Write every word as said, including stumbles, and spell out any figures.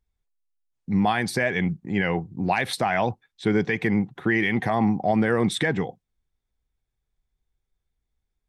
mindset and, you know, lifestyle so that they can create income on their own schedule.